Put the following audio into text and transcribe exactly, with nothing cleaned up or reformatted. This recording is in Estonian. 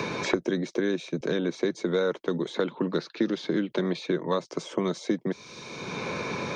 registreerisid eile seitse veoautot, sealhulgas kiiruse ületamise vastas suunas sõitmist.